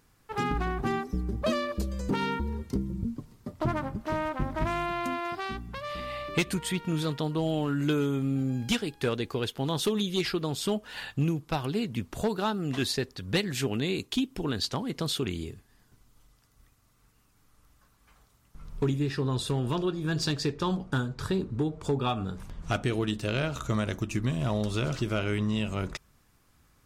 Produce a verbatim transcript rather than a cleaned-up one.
Et tout de suite, nous entendons le directeur des correspondances, Olivier Chaudenson, nous parler du programme de cette belle journée qui, pour l'instant, est ensoleillée. Olivier Chaudenson, vendredi vingt-cinq septembre, un très beau programme. Apéro littéraire, comme à l'accoutumée, à onze heures, qui va réunir